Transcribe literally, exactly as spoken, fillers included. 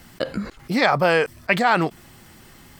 Yeah, but again,